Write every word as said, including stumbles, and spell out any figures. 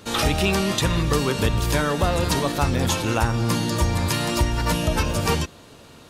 Creaking timber, we bid farewell to a famished land.